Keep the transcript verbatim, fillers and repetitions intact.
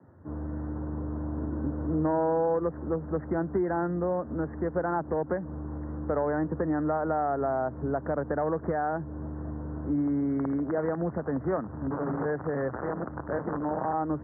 No, los, los, los que iban tirando no es que fueran a tope, pero obviamente tenían la, la, la, la carretera bloqueada y, y había mucha tensión. Entonces, eh, uno va, no